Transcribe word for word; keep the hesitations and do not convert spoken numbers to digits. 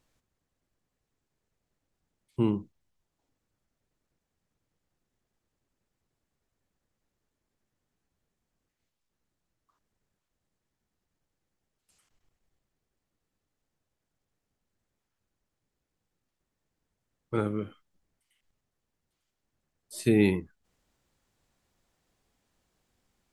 Mm. Bueno, sí,